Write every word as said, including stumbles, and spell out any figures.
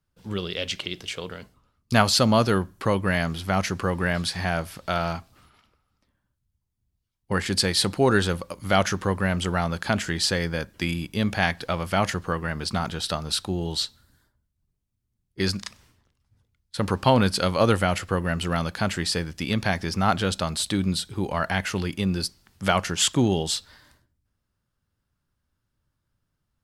really educate the children. Now, some other programs, voucher programs, have, uh, or I should say supporters of voucher programs around the country say that the impact of a voucher program is not just on the schools. Is Some proponents of other voucher programs around the country say that the impact is not just on students who are actually in the voucher schools,